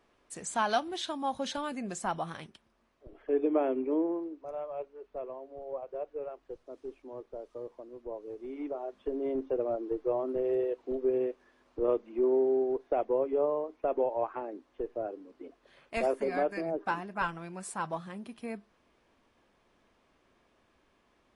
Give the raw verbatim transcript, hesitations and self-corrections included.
سلام به شما، خوش آمدین به سباهنگ. خیلی ممنون. منم عرض سلام و ادب دارم خدمت شما سرکار خانم باقری و همچنین شنوندگان خوب رادیو سبا یا سبا آهنگ که فرمودین. اختیار دارید. بله، برنامه ما سباهنگه که